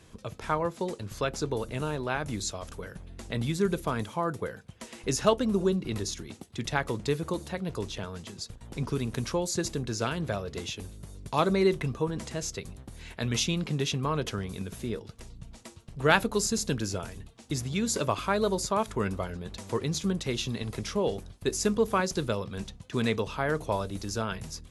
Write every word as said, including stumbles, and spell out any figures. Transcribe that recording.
of powerful and flexible N I LabVIEW software and user-defined hardware is helping the wind industry to tackle difficult technical challenges, including control system design validation, automated component testing, and machine condition monitoring in the field. Graphical system design is the use of a high-level software environment for instrumentation and control that simplifies development to enable higher quality designs.